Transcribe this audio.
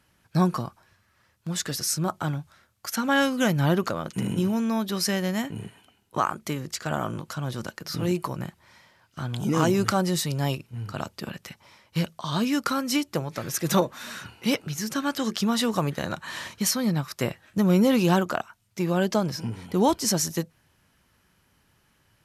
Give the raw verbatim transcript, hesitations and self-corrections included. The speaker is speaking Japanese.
なんかもしかしたらすまあの草間ぐらいになれるかなって、うん、日本の女性でね、うん、ワーンっていう力あるの彼女だけど、それ以降ね、あの、ね、ああいう感じの人いないからって言われて、うん、えああいう感じって思ったんですけど、え水玉とか着ましょうかみたいな、いやそうじゃなくてでもエネルギーあるからって言われたんです、うん、でウォッチさせて